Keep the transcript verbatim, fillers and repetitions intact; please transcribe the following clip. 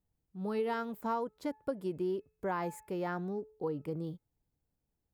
ꯃꯣꯏꯔꯥꯡꯐꯥꯎ ꯆꯠꯄꯒꯤꯗꯤ price ꯀꯌꯥꯃꯨꯛ ꯑꯣꯏꯒꯅꯤ?